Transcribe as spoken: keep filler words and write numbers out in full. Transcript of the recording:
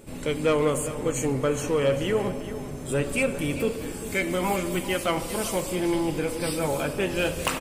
когда у нас очень большой объем затирки. И тут, как бы, может быть, я там в прошлом фильме не рассказал. Опять же,